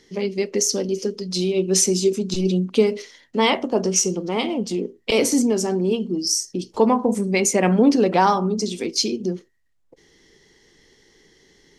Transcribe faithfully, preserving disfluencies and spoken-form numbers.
vai ver a pessoa ali todo dia e vocês dividirem. Porque na época do ensino médio, esses meus amigos, e como a convivência era muito legal, muito divertido,